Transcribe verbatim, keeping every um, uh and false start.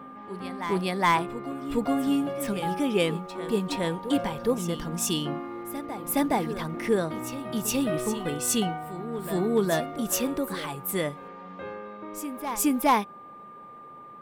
五年来，蒲公英从一个人变成一百多名的同行，三百余堂课，一千余封回信，服务了一千多个孩子。现在。